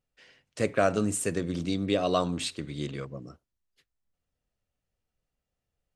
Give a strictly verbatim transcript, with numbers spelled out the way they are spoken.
Tekrardan hissedebildiğim bir alanmış gibi geliyor bana.